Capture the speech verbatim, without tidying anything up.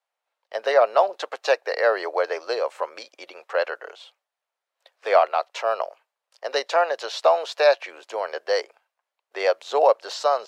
and they are known to protect the area where they live from meat-eating predators. They are nocturnal, and they turn into stone statues during the day. They absorb the sun's